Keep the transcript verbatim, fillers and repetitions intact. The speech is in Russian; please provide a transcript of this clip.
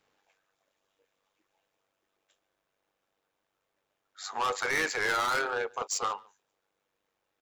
смотреть реальные пацаны